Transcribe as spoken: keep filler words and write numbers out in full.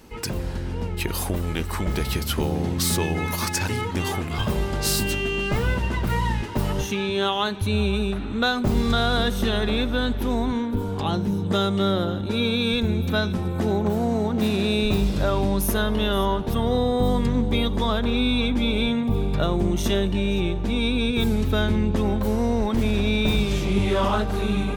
که خون کودک تو سرخترین خون هاست. شيعتي مهما شربتم عذب ماء فاذكروني أو سمعتم بغريب أو شهيد فانجبوني. شيعتي